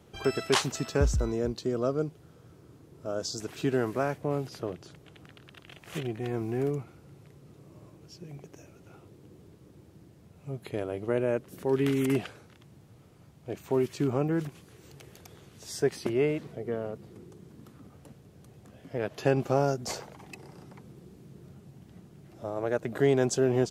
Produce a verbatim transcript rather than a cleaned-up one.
Quick efficiency test on the N T eleven. Uh, this is the pewter and black one, so it's pretty damn new. Let's see if I can get that without. Okay, like right at forty, like forty-two hundred, sixty-eight. I got, I got ten pods. Um, I got the green insert in here.